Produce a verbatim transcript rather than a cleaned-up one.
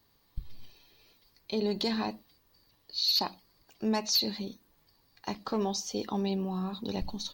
Et le Garachtcha Matsuri a commencé en mémoire de la construction.